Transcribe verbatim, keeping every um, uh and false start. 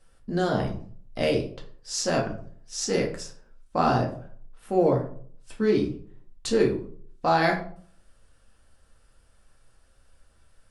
nine, eight, seven, six, five, four, three, two, fire.